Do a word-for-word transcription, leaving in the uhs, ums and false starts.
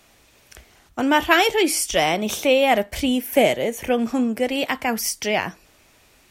Ond mae rhai rhwystrau yn eu lle ar y prif ffyrdd rhwng Hwngari ac Awstria.